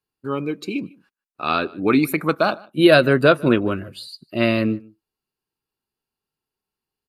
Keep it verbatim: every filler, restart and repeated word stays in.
on their team. Uh, what do you think about that? Yeah, they're definitely winners. And